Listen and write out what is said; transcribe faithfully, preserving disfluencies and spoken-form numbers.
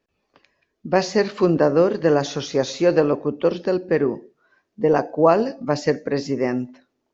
Va ser fundador de l'Associació de Locutors del Perú, de la qual va ser president.